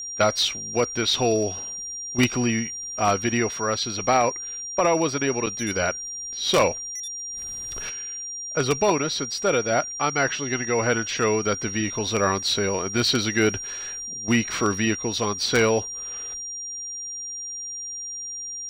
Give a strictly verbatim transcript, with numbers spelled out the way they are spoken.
that's what this whole weekly uh, video for us is about, but I wasn't able to do that. So, as a bonus, instead of that, I'm actually going to go ahead and show that the vehicles that are on sale, and this is a good week for vehicles on sale.